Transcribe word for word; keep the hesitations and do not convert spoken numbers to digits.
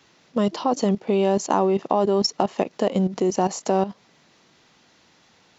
My thoughts and prayers are with all those affected in disaster